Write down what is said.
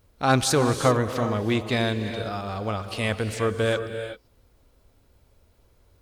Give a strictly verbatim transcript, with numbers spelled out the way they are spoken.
I'm still recovering from my weekend. Uh, I went out camping for a bit.